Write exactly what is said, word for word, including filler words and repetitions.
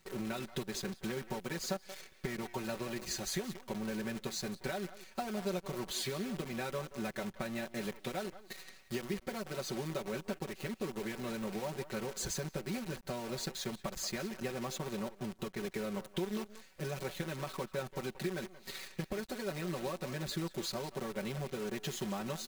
un alto desempleo y pobreza, pero con la dolarización como un elemento central, además de la corrupción, dominaron la campaña electoral. Y en vísperas de la segunda vuelta, por ejemplo, el gobierno de Noboa declaró sesenta días de estado de excepción parcial y además ordenó un toque de queda nocturno en las regiones más golpeadas por el crimen. Es por esto que Daniel Noboa también ha sido acusado por organismos de derechos humanos